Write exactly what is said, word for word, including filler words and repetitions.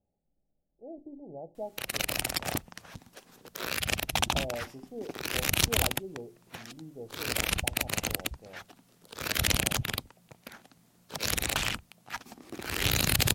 因为毕竟你要教呃，只是我越来越有疑虑的是想当上活的。